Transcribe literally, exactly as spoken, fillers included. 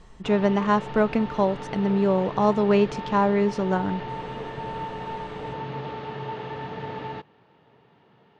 driven the half-broken colt and the mule all the way to Carus alone.